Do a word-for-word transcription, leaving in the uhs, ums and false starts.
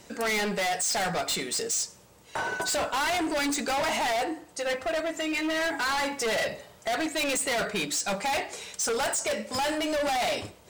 the brand that Starbucks uses. So I am going to go ahead. Did I put everything in there? I did. Everything is there, peeps, okay? So let's get blending away.